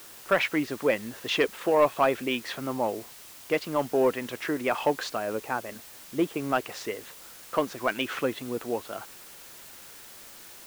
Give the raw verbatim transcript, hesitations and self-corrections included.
fresh breeze of wind, the ship four or five leagues from the mole, getting on board into truly a hog-sty of a cabin, leaking like a sieve, consequently floating with water.